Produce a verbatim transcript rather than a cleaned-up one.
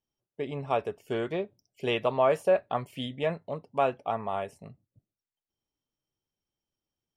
beinhaltet Vögel, Fledermäuse, Amphibien und Waldameisen.